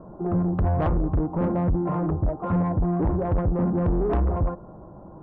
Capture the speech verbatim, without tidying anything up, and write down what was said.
Bang the color behind the color.